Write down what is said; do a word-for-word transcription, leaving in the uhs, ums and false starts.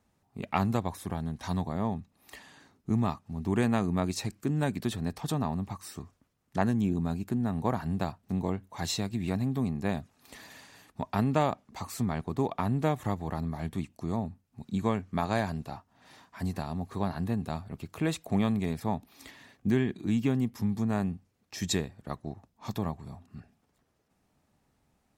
이 안다박수라는 단어가요. 음악, 뭐 노래나 음악이 채 끝나기도 전에 터져 나오는 박수. 나는 이 음악이 끝난 걸 안다는 걸 과시하기 위한 행동인데 뭐 안다 박수 말고도 안다 브라보라는 말도 있고요. 뭐 이걸 막아야 한다. 아니다. 뭐 그건 안 된다. 이렇게 클래식 공연계에서 늘 의견이 분분한 주제라고 하더라고요. 음.